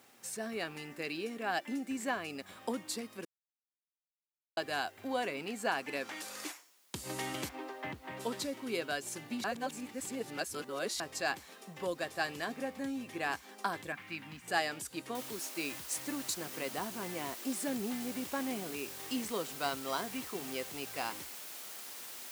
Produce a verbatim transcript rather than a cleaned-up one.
Sajam interijera i dizajn od četvrtka u Areni Zagreb. Očekuje vas više sedma sodošača, bogata nagradna igra, atraktivni sajamski popusti, stručna predavanja i zanimljivi paneli, izložba mladih umjetnika.